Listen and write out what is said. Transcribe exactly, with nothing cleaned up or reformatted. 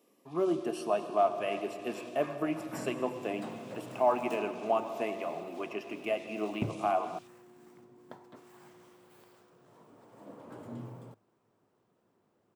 really dislike about Vegas is every single thing is targeted at one thing only, which is to get you to leave a pile of